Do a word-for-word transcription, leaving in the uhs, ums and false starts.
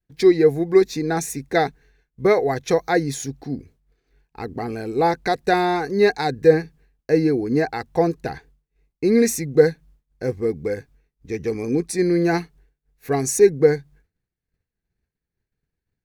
tso yevublotsi na Sika be wòatsɔ ayi suku. Agbalẽ la katã nye ade eye wònye akɔnta, Inglisigbe, Eʋegbe, Dzɔdzɔmeŋutinunya, Fransegbe,